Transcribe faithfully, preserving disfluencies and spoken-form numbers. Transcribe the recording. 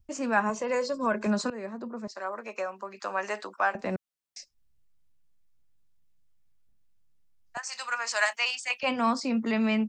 Si vas a hacer eso, mejor que no se lo digas a tu profesora porque queda un poquito mal de tu parte, ¿no? Si tu profesora te dice que no, simplemente